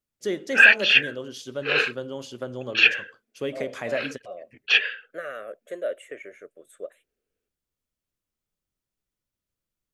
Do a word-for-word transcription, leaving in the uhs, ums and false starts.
这这三个景点都是十分钟、十分钟、十分钟的路程，所以可以排在一整天。那真的确实是不错。